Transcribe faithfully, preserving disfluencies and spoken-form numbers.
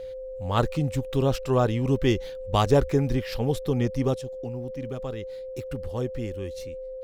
মার্কিন যুক্তরাষ্ট্র আর ইউরোপে বাজারকেন্দ্রিক সমস্ত নেতিবাচক অনুভূতির ব্যাপারে একটু ভয় পেয়ে রয়েছি।